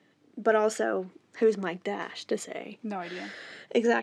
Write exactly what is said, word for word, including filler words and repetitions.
But also, who's Mike Dash to say? No idea. Exactly.